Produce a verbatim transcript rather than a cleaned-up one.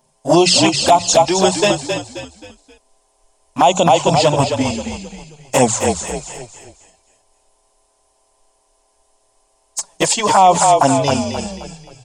What you got to do with it? My conclusion would be everything. If you have a need